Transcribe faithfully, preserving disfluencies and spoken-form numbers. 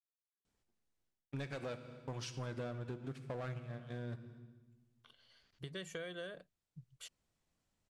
Ne kadar konuşmaya devam edebilir falan yani. Bir de şöyle